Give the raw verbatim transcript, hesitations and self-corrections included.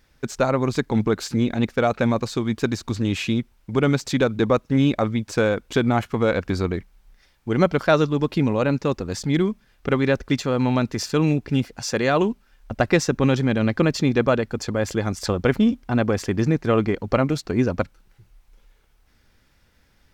Představovat je komplexní a některá témata jsou více diskuznější. Budeme střídat debatní a více přednáškové epizody. Budeme procházet hlubokým lorem tohoto vesmíru, probírat klíčové momenty z filmů, knih a seriálů a také se ponoříme do nekonečných debat, jako třeba jestli Han střelil první, anebo jestli Disney trilogie opravdu stojí za prd.